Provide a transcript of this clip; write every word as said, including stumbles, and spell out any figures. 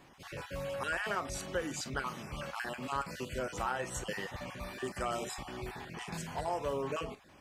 I am Space Mountain. I am not because I say it, because it's all the love